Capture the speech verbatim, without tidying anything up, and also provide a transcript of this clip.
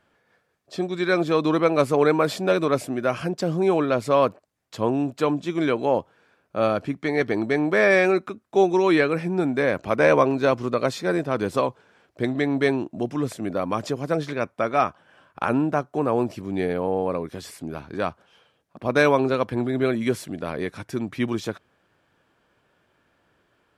친구들이랑 저 노래방 가서 오랜만에 신나게 놀았습니다. 한창 흥이 올라서 정점 찍으려고 아, 빅뱅의 뱅뱅뱅을 끝곡으로 예약을 했는데 바다의 왕자 부르다가 시간이 다 돼서 뱅뱅뱅 못 불렀습니다. 마치 화장실 갔다가 안 닦고 나온 기분이에요. 라고 이렇게 하셨습니다. 자, 바다의 왕자가 뱅뱅뱅을 이겼습니다. 예, 같은 비읍으로 시작.